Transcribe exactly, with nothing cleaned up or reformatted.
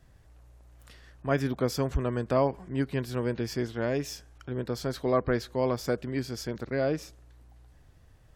Mais educação fundamental, mil quinhentos e noventa e seis reais. Alimentação escolar para a escola, sete mil e sessenta reais.